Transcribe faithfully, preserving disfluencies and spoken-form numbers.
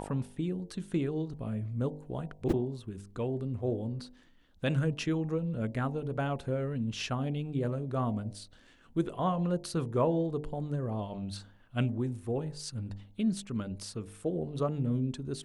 from field to field by milk-white bulls with golden horns. Then her children are gathered about her in shining yellow garments, with armlets of gold upon their arms, and with voice and instruments of forms unknown to the